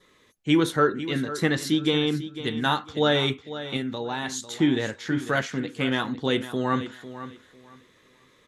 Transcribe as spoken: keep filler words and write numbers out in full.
He was hurt he was in the hurt Tennessee, in the game, Tennessee game, did not play, did not play in the last in the two. Last they had a true freshman that came out and played for him.